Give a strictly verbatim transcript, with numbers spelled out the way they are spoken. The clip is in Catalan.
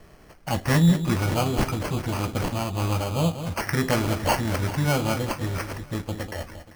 Atene i regal les consultes del personal valorador adscrit a les oficines liquidadores i districte hipotecari.